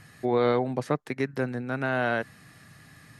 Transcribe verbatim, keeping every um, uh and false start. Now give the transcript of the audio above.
و- وانبسطت جدا ان انا